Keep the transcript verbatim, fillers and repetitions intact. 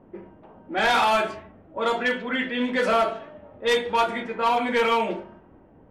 मैं आज और अपनी पूरी टीम के साथ एक बात की चेतावनी दे रहा हूं